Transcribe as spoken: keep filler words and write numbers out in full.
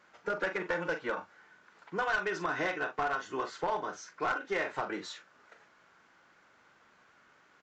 Tanto é que ele pergunta aqui, ó. Não é a mesma regra para as duas formas? Claro que é, Fabrício.